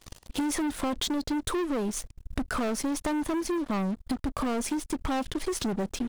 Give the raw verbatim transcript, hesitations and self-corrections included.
He is unfortunate in two ways, because he has done something wrong and because he is deprived of his liberty.